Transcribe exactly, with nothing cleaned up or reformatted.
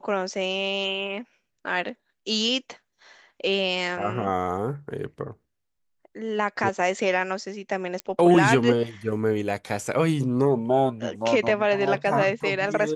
conoce, a ver, It, em, Ajá, epa. La Casa de Cera, no sé si también es Uy, popular. yo me, yo me vi la casa. Uy, no, no, no, no, ¿Qué no, te parece La no, Casa de tanto Cera? El miedo.